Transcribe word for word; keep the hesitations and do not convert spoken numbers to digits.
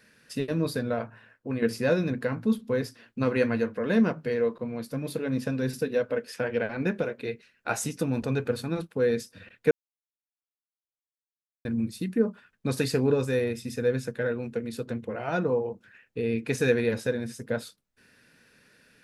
hacíamos en la universidad, en el campus, pues no habría mayor problema, pero como estamos organizando esto ya para que sea grande, para que asista un montón de personas, pues el municipio. No estoy seguro de si se debe sacar algún permiso temporal o eh, qué se debería hacer en este caso.